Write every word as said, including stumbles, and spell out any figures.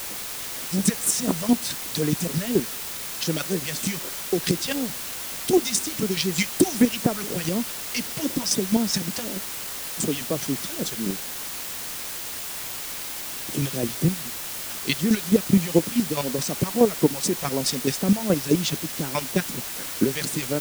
Vous êtes servante de l'Éternel. Je m'adresse bien sûr aux chrétiens. Tout disciple de Jésus, tout véritable croyant est potentiellement un serviteur. Ne soyez pas frustrés à ce niveau. C'est une réalité. Et Dieu le dit à plusieurs reprises dans, dans sa parole, à commencer par l'Ancien Testament, Isaïe chapitre quarante-quatre, le verset